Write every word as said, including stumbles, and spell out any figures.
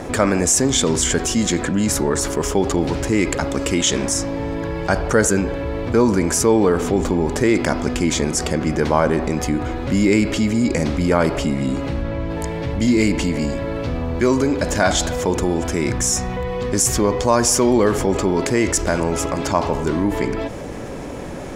become an essential strategic resource for photovoltaic applications. At present, building solar photovoltaic applications can be divided into B A P V and B I P V. B A P V, Building Attached Photovoltaics, is to apply solar photovoltaics panels on top of the roofing.